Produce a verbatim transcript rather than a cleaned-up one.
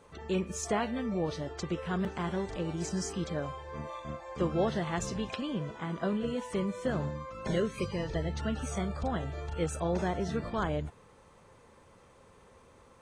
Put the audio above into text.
in stagnant water to become an adult Aedes mosquito. The water has to be clean, and only a thin film, no thicker than a twenty cent coin, is all that is required.